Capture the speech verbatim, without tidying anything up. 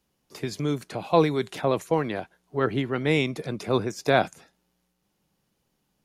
His move to Hollywood, California, where he remained until his death.